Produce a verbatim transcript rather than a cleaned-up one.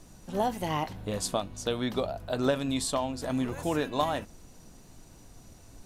I love that. Yeah, it's fun. So we've got eleven new songs and we recorded it live.